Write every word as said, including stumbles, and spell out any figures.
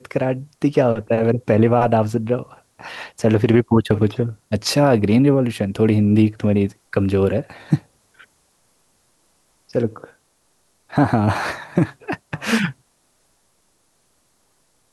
क्रांति क्या होता है? मैंने पहली बार नाम सुन रहा हूँ। चलो फिर भी पूछो पूछो। अच्छा, ग्रीन रिवॉल्यूशन, थोड़ी हिंदी तुम्हारी कमजोर है। चलो। हाँ हाँ।